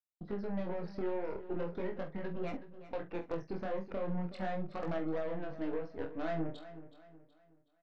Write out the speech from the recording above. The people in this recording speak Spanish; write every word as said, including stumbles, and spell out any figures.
Ese es un negocio y lo quieres hacer bien, porque pues tú sabes que hay mucha informalidad en los negocios, ¿no? Hay mucha